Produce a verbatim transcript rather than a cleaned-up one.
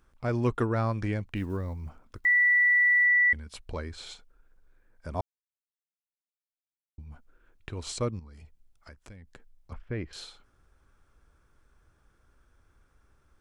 I look around the empty room, the in its place, and all till suddenly I think a face.